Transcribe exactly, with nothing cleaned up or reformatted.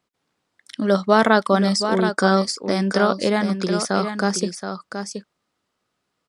Los barracones ubicados dentro eran utilizados casi exclusivamente por los soldados.